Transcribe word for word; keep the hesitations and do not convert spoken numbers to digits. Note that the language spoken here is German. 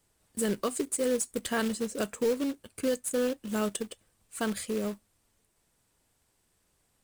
Sein offizielles botanisches Autorenkürzel lautet van Geel.